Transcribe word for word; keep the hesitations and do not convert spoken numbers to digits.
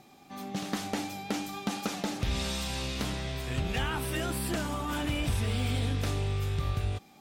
And I feel so